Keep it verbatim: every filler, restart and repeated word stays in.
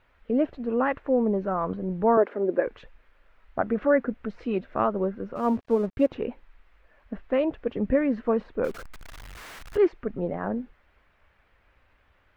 He lifted the light form in his arms and bore it from the boat, but before he could proceed farther with his arm full of pity, a faint but imperious voice spoke. "Please put me down."